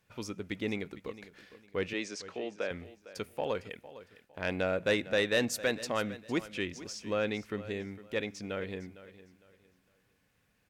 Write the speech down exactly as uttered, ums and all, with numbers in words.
was at the beginning of the book, where Jesus called them to follow him. And uh, they, they then spent time with Jesus, learning from him, getting to know him.